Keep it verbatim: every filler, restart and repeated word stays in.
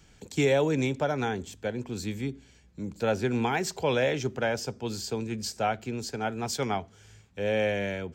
que é o Enem Paraná. A gente espera, inclusive, trazer mais colégio para essa posição de destaque no cenário nacional. É,